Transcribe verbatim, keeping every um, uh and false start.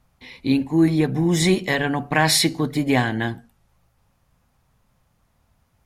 in cui gli abusi erano prassi quotidiana.